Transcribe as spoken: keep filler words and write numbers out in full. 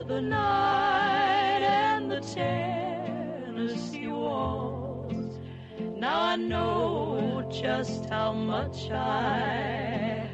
The night and the Tennessee Waltz. Now I know just how much I